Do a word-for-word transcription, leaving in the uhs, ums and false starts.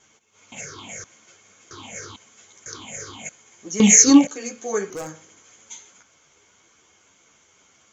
дельфин клип ольга